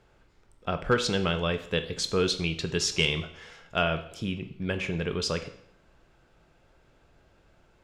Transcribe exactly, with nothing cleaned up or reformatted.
a person in my life that exposed me to this game. Uh, he mentioned that it was like